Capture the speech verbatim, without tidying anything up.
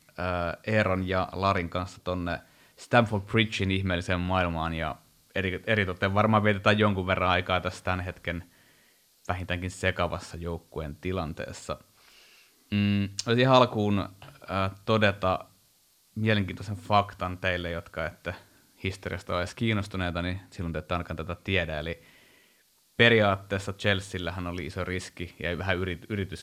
Eeron ja Larin kanssa tonne Stamford Bridgein ihmeelliseen maailmaan, ja eri, eritoten varmaan vietetään jonkun verran aikaa tässä tämän hetken vähintäänkin sekavassa joukkueen tilanteessa. Mm, olisi ihan alkuun äh, todeta mielenkiintoisen faktan teille, jotka ette historiasta ole edes kiinnostuneita, niin silloin te ette ainakaan tätä tiedä. Eli periaatteessa Chelseallähän oli iso riski ja vähän yritys